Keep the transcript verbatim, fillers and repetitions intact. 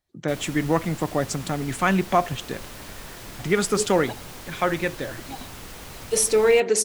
that you've been working for quite some time, and you finally published it. Give us the story. How did you get there? The story of the